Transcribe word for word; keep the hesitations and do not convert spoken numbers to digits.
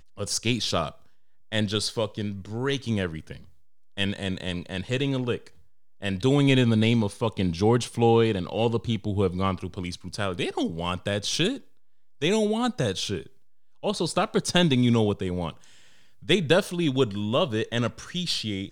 a skate shop and just fucking breaking everything and and and and hitting a lick and doing it in the name of fucking George Floyd and all the people who have gone through police brutality. They don't want that shit. They don't want that shit. Also, stop pretending you know what they want. They definitely would love it and appreciate